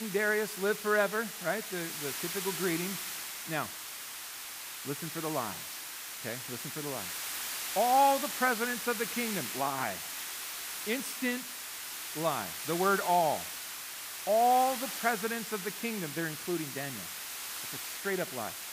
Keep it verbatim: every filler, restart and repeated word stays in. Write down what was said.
Darius, live forever, right? The, the typical greeting. Now, listen for the lies, okay? Listen for the lies. All the presidents of the kingdom, lie. Instant lie. The word all. All the presidents of the kingdom, they're including Daniel. It's a straight up lie.